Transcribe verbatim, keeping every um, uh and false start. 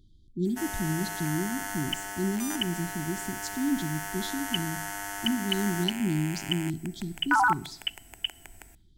One of the players generally were Prince, and the other was a heavy-set stranger with bushy hair and round red nose and mutton-chopped whiskers.